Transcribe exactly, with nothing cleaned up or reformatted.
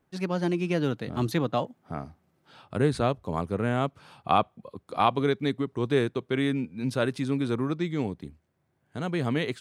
के पास जाने की क्या जरूरत है, हमसे बताओ। हाँ अरे साहब कमाल कर रहे हैं आप आप आप अगर इतने इक्विप्ड होते तो फिर इन, इन सारी चीज़ों की ज़रूरत ही क्यों होती है ना भाई। हमें